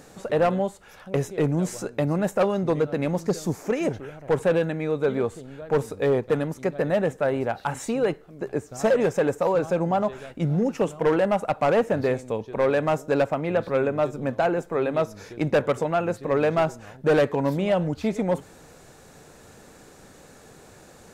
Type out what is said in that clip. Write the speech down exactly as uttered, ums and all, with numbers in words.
Éramos en un, en un estado en donde teníamos que sufrir por ser enemigos de Dios. Por, eh, tenemos que tener esta ira. Así de, de serio es el estado del ser humano y muchos problemas aparecen de esto. Problemas de la familia, problemas mentales, problemas interpersonales, problemas de la economía, muchísimos.